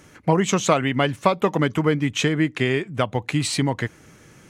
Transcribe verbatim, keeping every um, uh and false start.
Maurizio Salvi, ma il fatto, come tu ben dicevi, che da pochissimo che